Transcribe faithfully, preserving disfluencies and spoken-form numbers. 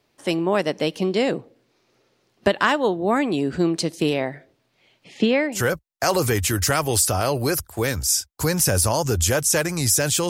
nothing more that they can do. But I will warn you whom to fear. Fear. Trip. Elevate your travel style with Quince. Quince has all the jet-setting essentials